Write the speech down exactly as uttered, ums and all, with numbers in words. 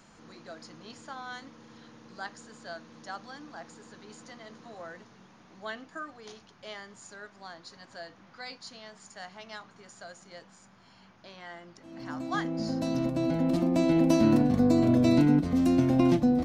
We go to Nissan, Lexus of Dublin, Lexus of Easton, and Ford, one per week, and serve lunch. And it's a great chance to hang out with the associates and have lunch.